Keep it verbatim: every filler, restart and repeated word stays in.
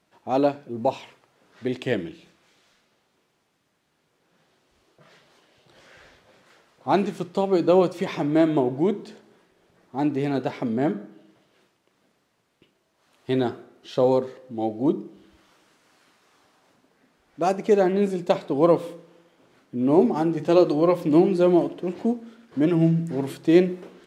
على البحر بالكامل. عندي في الطابق دوت في حمام موجود. عندي هنا ده حمام، هنا شاور موجود. بعد كده هننزل تحت غرف النوم. عندي ثلاث غرف نوم زي ما قلت لكم، منهم غرفتين